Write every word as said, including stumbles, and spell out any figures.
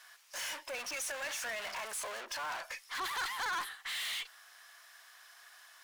Thank you so much for an excellent talk.